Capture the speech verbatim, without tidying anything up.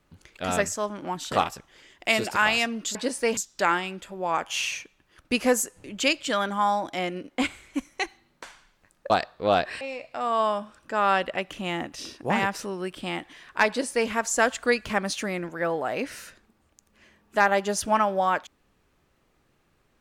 Because um, I still haven't watched it. Classic. And I am just, just dying to watch because Jake Gyllenhaal and what what I, oh god I can't what? I absolutely can't I just they have such great chemistry in real life that I just want to watch